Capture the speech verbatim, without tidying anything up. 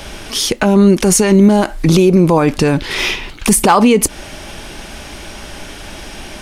ähm, dass er nicht mehr leben wollte. Das glaube ich jetzt